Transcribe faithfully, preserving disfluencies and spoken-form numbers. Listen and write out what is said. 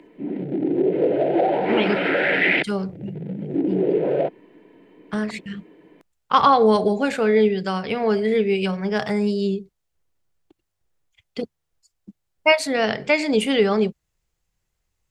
下一个就嗯啊啥？哦哦，我我会说日语的，因为我日语有那个 N 一。对，但是但是你去旅游你